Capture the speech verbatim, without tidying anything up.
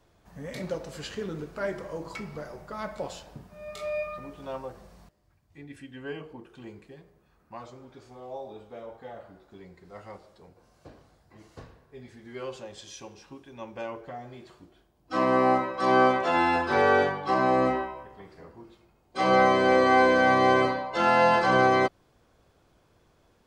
En dat de verschillende pijpen ook goed bij elkaar passen. Ze moeten namelijk individueel goed klinken, maar ze moeten vooral dus bij elkaar goed klinken. Daar gaat het om. Individueel zijn ze soms goed en dan bij elkaar niet goed. Dat klinkt heel goed.